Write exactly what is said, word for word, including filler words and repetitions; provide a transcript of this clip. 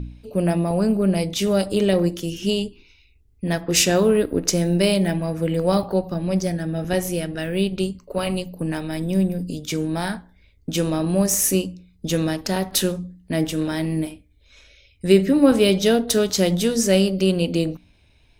kuna mawingu na jua, ila wiki hii na kushauri utembee na mwavuli wako pamoja na mavazi ya baridi, kwani kuna manyunyu Ijumaa, Jumamosi, Jumatatu na Jumanne. Vipimo vya joto cha juu zaidi ni